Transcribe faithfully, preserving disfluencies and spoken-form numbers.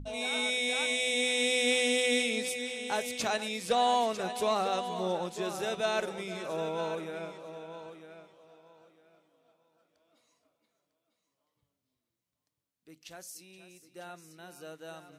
نیست، از کنیزان تو هم معجزه برمی آید. به کسی دم نزدم